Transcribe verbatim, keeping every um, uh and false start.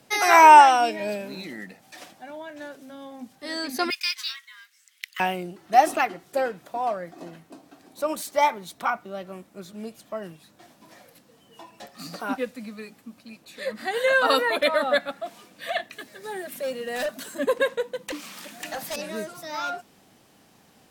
Oh, that's weird. I don't want no no. Ew, somebody touch it. I mean, that's like a third paw right there. Someone stabbed it, just popped it like on those mixed sperms. You have to give it a complete trim. I know. All the way around. I'm gonna fade it up. I'll fade it outside.